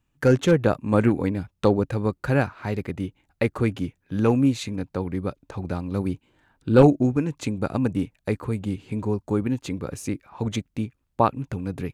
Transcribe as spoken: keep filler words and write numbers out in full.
ꯀꯜꯆꯔꯗ ꯃꯔꯨꯑꯣꯏꯅ ꯇꯧꯕ ꯊꯕꯛ ꯈꯔ ꯍꯥꯏꯔꯒꯗꯤ ꯑꯩꯈꯣꯏꯒꯤ ꯂꯧꯃꯤꯁꯤꯡꯅ ꯇꯧꯔꯤꯕ ꯊꯧꯗꯥꯡ ꯂꯧꯏ꯫ ꯂꯧ ꯎꯕꯅꯆꯤꯡꯕ ꯑꯃꯗꯤ ꯑꯩꯈꯣꯏꯒꯤ ꯍꯤꯡꯒꯣꯜ ꯀꯣꯏꯕꯅꯆꯤꯡꯕ ꯑꯁꯤ ꯍꯧꯖꯤꯛꯇꯤ ꯄꯥꯛꯅ ꯇꯧꯅꯗ꯭ꯔꯦ꯫